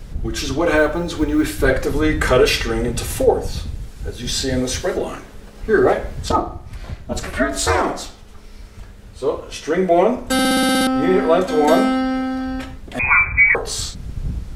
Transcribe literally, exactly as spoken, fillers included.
which is what happens when you effectively cut a string into fourths, as you see in the spread line. Here, right? So, let's compare the sounds. So, string one, unit length one, and fourths.